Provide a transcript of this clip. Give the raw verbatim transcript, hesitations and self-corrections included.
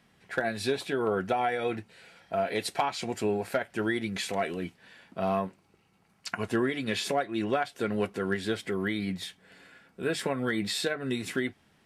transistor or a diode, uh, it's possible to affect the reading slightly. Um, but the reading is slightly less than what the resistor reads. This one reads seventy-three